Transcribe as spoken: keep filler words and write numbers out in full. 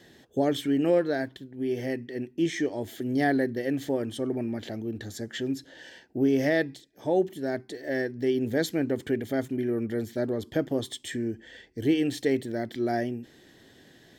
Whilst we know that we had an issue of Nyala, the N four and Solomon Mahlangu intersections, we had hoped that uh, the investment of twenty-five million rands that was purposed to reinstate that line